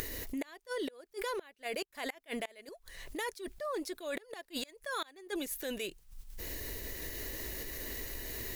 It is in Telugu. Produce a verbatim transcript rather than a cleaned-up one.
నాతో లోతుగా మాట్లాడే కళాఖండాలను నా చుట్టూ ఉంచుకోవడం నాకు ఎంతో ఆనందం ఇస్తుంది.